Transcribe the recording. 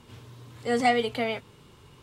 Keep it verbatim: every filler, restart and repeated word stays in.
It was heavy to carry it.